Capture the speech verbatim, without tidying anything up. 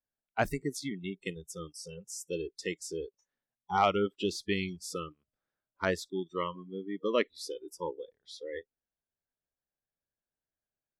I think it's unique in its own sense that it takes it out of just being some high school drama movie. But like you said, it's all layers, right?